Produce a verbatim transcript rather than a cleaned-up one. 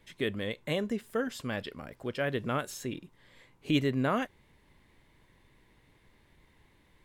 good movie. And the first Magic Mike, which I did not see. He did not